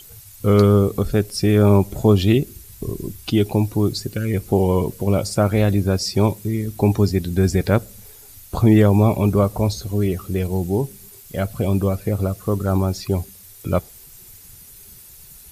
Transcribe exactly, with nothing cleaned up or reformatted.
Euh, en fait, c'est un projet euh, qui est composé, c'est-à-dire pour, pour la, sa réalisation est composé de deux étapes. Premièrement, on doit construire les robots et après on doit faire la programmation. La